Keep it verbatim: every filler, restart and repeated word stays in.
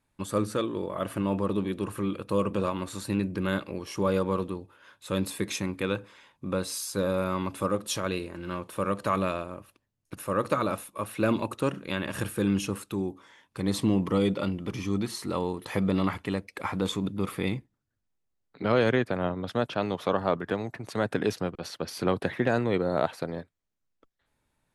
مسلسل، وعارف ان هو برضه بيدور في الاطار بتاع مصاصين الدماء، وشوية برضه ساينس فيكشن كده. بس آه، ما اتفرجتش عليه. يعني انا اتفرجت على اتفرجت على أف... افلام اكتر. يعني اخر فيلم شفته كان اسمه برايد اند برجودس. لو تحب ان انا احكي لك احداثه بتدور في ايه. لا يا ريت، انا ما سمعتش عنه بصراحة قبل كده. ممكن سمعت الاسم بس بس لو تحكي لي عنه يبقى احسن يعني.